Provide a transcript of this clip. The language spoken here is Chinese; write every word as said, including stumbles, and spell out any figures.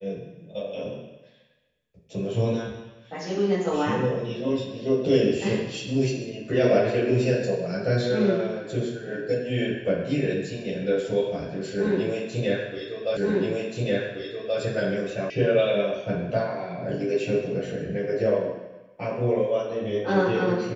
呃，怎么说呢？把这些路线走完。是你说你说对，是路线你不要把这些路线走完，但是嗯呢，就是根据本地人今年的说法，就是因嗯为今年回州到是因嗯为今年回州到现在没有下，缺了很大一个缺口的水，那个叫阿波罗湾那边那嗯嗯。边